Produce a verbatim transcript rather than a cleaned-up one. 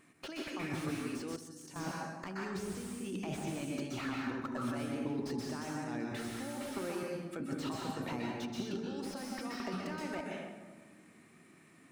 Click on the Free Resources tab and you'll see the S E N D Handbook available to download for free from the top of the page. We'll also drop a direct